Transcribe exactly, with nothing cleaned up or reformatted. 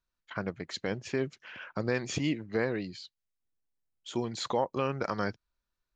kind of expensive. And then see, it varies. So in Scotland, and I